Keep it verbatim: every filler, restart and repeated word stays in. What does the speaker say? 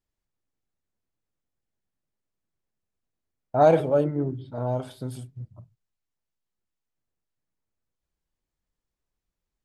عارف الاي ميوز، انا عارف السنسور.